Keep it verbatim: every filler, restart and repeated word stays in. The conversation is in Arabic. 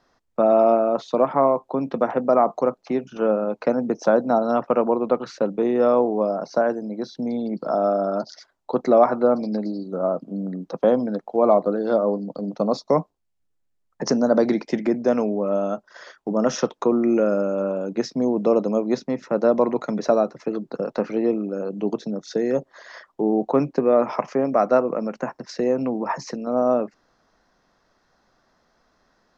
فالصراحة كنت بحب ألعب كورة كتير. آه، كانت بتساعدني على إن أنا أفرغ برضه الطاقة السلبية، وأساعد إن جسمي يبقى كتلة واحدة من ال من التفاهم من القوة العضلية أو الم- المتناسقة، بحيث إن أنا بجري كتير جدا و... وبنشط كل آه، جسمي والدورة الدموية في جسمي. فده برضه كان بيساعد على تفريغ تفريغ الضغوط النفسية. وكنت ب- حرفيا بعدها ببقى مرتاح نفسيا، وبحس إن أنا